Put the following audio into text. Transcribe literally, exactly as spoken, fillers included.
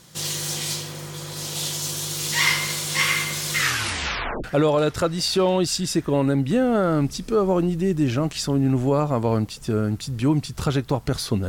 Alors la tradition ici, c'est qu'on aime bien un petit peu avoir une idée des gens qui sont venus nous voir, avoir une petite, une petite bio, une petite trajectoire personnelle.